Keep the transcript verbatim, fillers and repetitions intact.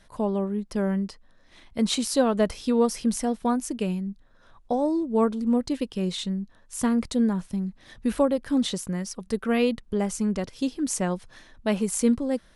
color returned, and she saw that he was himself once again. All worldly mortification sank to nothing before the consciousness of the great blessing that he himself, by his simple